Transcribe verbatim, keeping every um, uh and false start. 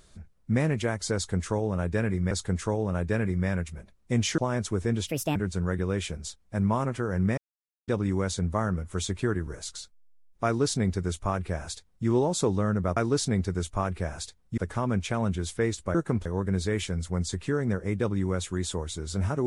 Manage access control and identity management control and identity management, ensure compliance with industry standards and regulations, and monitor and manage the A W S environment for security risks. By listening to this podcast, you will also learn about by listening to this podcast, the common challenges faced by organizations when securing their A W S resources and how to